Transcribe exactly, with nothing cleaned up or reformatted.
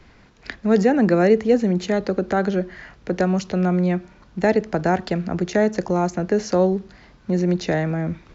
Вот Диана говорит, я замечаю только так же, потому что она мне дарит подарки, обучается классно, ты сол незамечаемая.